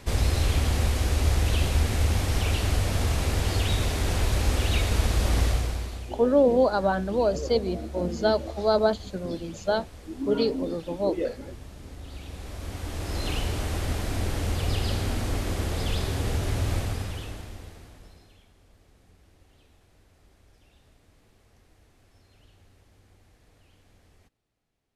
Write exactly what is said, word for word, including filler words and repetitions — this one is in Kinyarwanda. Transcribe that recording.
Kuri ubu abantu bose bifuza kuba bacururiza kuri uru rubuga